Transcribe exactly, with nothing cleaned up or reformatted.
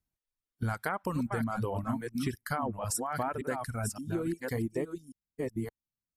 La kapon de Madono ĉirkaŭas kvardek radioj kaj dek piedoj.